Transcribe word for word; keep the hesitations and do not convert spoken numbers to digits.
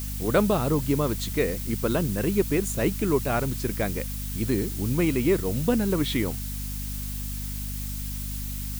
உடம்ப ஆரோக்கியமா வச்சுக்க இப்பல்லாம் நிறைய பேர் சைக்கிள் ஓட்ட ஆரம்பிச்சிருக்காங்க. இது உண்மையிலேயே ரொம்ப நல்ல விஷயம்.